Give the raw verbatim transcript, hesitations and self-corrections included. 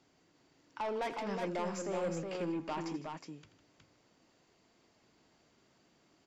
I would like to have a long stay in Kiribati.